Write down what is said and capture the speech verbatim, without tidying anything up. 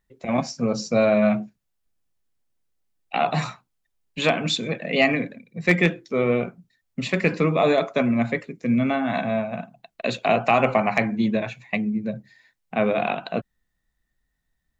كمصر بس آه، آه، مش مش يعني فكرة آه، مش فكرة هروب قوي أكتر من فكرة إن أنا آه، أش- أتعرف على حاجة جديدة، أشوف حاجة جديدة، أبقى